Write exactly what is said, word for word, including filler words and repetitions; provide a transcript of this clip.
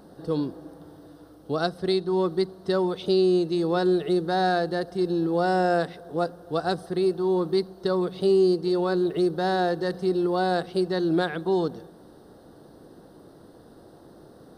وأفردوا بالتوحيد والعبادة الواحد وأفردوا بالتوحيد والعبادة الواحد المعبود